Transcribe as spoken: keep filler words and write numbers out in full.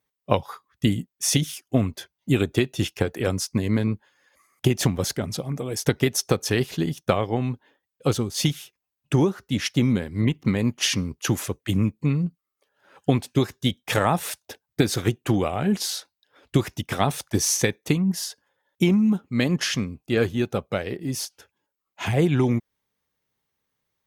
auch die sich und ihre Tätigkeit ernst nehmen, geht es um was ganz anderes. Da geht es tatsächlich darum, also sich durch die Stimme mit Menschen zu verbinden und durch die Kraft des Rituals, durch die Kraft des Settings im Menschen, der hier dabei ist, Heilung